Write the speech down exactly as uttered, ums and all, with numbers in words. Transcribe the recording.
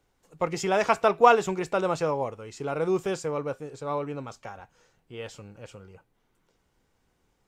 Porque si la dejas tal cual es un cristal demasiado gordo. Y si la reduces se, vuelve, se va volviendo más cara. Y es un, es un lío.